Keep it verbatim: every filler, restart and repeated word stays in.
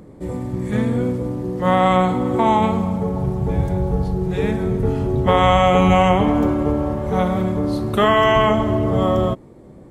My heart is near, my love has gone.